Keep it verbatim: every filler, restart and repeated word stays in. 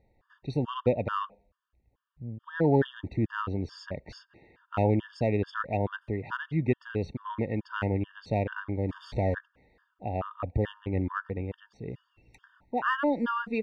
just a little bit about where were you in two thousand six uh, when you decided to start Element three? How did you get to this moment in time when you decided I'm going to start uh, a branding and marketing agency? Well, I don't know if you've